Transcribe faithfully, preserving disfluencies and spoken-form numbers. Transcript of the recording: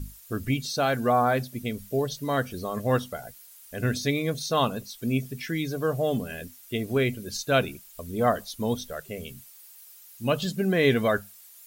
Her beachside rides became forced marches on horseback, and her singing of sonnets beneath the trees of her homeland gave way to the study of the arts most arcane. Much has been made of our